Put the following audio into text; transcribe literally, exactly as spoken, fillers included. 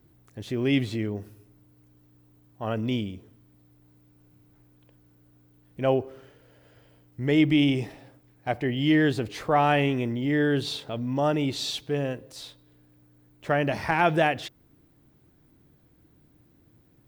and she leaves you on a knee. You know, maybe after years of trying and years of money spent trying to have that